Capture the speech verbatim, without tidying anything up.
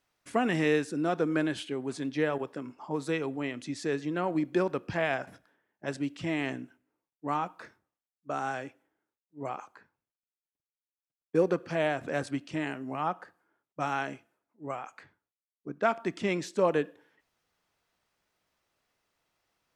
A friend of his, another minister, was in jail with him, Hosea Williams. He says, you know, we build a path as we can, rock by rock. Build a path as we can, rock by rock. What Doctor King started